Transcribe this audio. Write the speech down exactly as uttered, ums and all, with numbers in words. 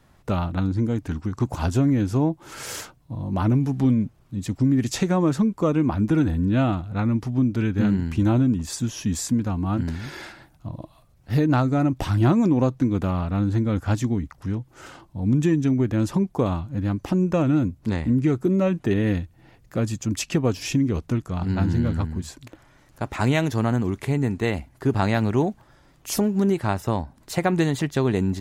있다라는 생각이 들고요. 그 과정에서 어, 많은 부분 이제 국민들이 체감할 성과를 만들어냈냐라는 부분들에 대한 음. 비난은 있을 수 있습니다만 음. 어, 해 나가는 방향은 옳았던 거다라는 생각을 가지고 있고요. 어, 문재인 정부에 대한 성과에 대한 판단은 네. 임기가 끝날 때까지 좀 지켜봐 주시는 게 어떨까라는 음. 생각을 갖고 있습니다. 그러니까 방향 전환은 옳게 했는데 그 방향으로 충분히 가서 체감되는 실적을